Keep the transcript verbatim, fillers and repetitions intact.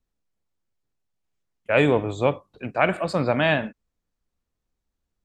ايوه بالظبط، انت عارف اصلا زمان.